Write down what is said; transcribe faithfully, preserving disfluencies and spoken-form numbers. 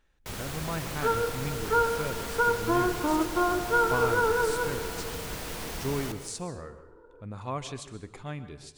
Whenever my hands mingle with service with the muse, fire with the spirit, joy with sorrow, and the harshest with the kindest,